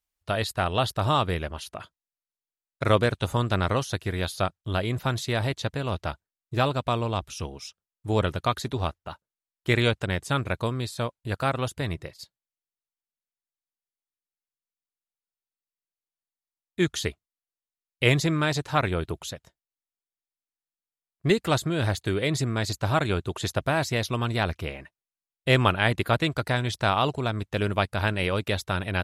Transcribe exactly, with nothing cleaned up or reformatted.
tai estää lasta haaveilemasta. Roberto Fontana Rossa-kirjassa La infancia hecha pelota, jalkapallolapsuus, vuodelta kaksituhatta, kirjoittaneet Sandra Commisso ja Carlos Benitez. yksi. Ensimmäiset harjoitukset. Niklas myöhästyy ensimmäisistä harjoituksista pääsiäisloman jälkeen. Emman äiti Katinka käynnistää alkulämmittelyn, vaikka hän ei oikeastaan enää